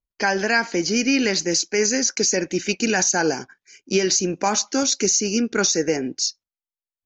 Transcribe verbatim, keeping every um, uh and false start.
Caldrà afegir-hi les despeses que certifiqui la sala i els impostos que siguin procedents.